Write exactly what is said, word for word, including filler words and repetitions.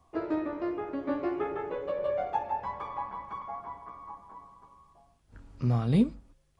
Molly?